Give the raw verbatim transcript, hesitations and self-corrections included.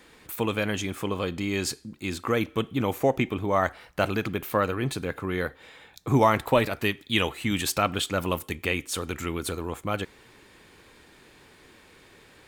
full of energy and full of ideas is great. But, you know, for people who are that a little bit further into their career, who aren't quite at the, you know, huge established level of the Gates or the Druids or the Rough Magic,